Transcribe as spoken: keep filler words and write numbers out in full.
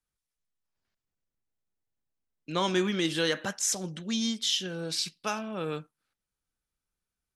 Non, mais oui, mais il n'y a pas de sandwich, euh, je sais pas. euh.